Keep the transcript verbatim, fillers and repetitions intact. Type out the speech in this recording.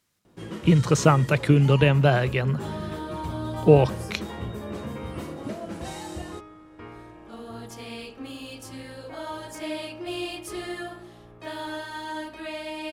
intressanta kunder den vägen. Och